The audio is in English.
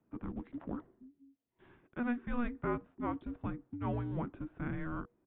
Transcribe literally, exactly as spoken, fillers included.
that they're looking for. And I feel like that's not just like knowing what to say or